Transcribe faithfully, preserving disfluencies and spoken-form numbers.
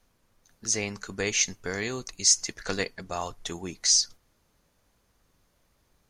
The incubation period is typically about two weeks.